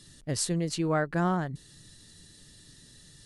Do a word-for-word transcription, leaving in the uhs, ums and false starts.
as soon as you are gone.